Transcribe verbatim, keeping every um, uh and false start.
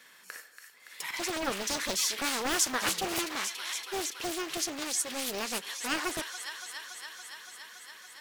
就是因为我们已经很习惯了，我要什么啊就要买，因为偏偏就是没有 seven eleven， 我要喝个